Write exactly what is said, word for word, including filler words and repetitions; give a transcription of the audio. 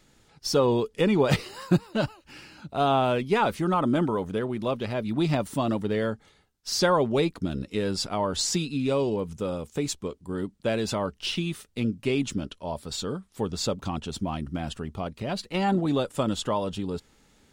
So anyway, uh, yeah, if you're not a member over there, we'd love to have you. We have fun over there. Sarah Wakeman is our C E O of the Facebook group. That is our Chief Engagement Officer for the Subconscious Mind Mastery podcast. And we let Fun Astrology list.